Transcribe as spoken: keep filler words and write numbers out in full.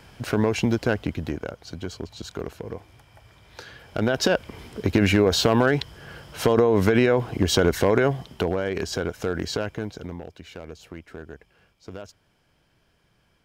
For motion detect, you could do that. So just let's just go to photo. And that's it. It gives you a summary. Photo or video, you're set at photo. Delay is set at thirty seconds, and the multi-shot is three triggered. So that's